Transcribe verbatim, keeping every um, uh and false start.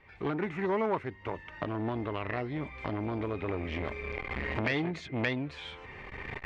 L'Enric Frigola ho ha fet tot, en el món de la ràdio, en el món de la televisió. Menys, menys,